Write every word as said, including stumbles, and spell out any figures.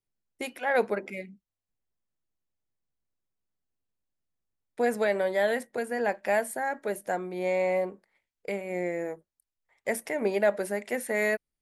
Sí, claro, porque, pues bueno, ya después de la casa, pues también, eh, es que mira, pues hay que ser